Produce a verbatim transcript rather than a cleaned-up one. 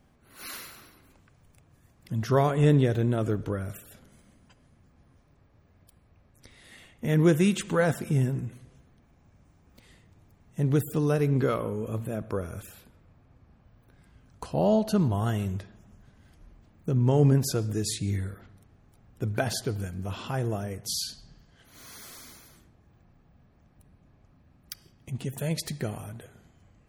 And draw in yet another breath. And with each breath in, and with the letting go of that breath, call to mind the moments of this year, the best of them, the highlights, and give thanks to God